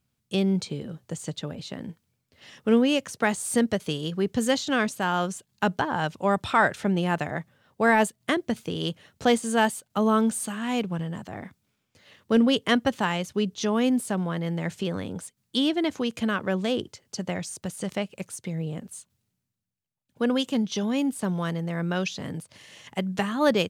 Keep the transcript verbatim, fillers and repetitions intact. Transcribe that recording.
into the situation. When we express sympathy, we position ourselves above or apart from the other, whereas empathy places us alongside one another. When we empathize, we join someone in their feelings, even if we cannot relate to their specific experience. When we can join someone in their emotions and validate